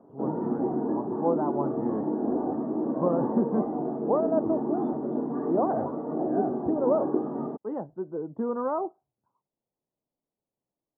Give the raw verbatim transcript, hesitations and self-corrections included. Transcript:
One, one before that one's here. But we're not so sweet. We are. Yeah. This is two in a row. But yeah, the, the two in a row.